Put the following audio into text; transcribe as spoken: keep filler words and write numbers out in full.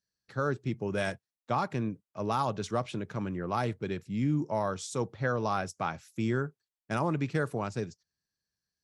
encourage people that God can allow disruption to come in your life, but if you are so paralyzed by fear, and I want to be careful when I say this,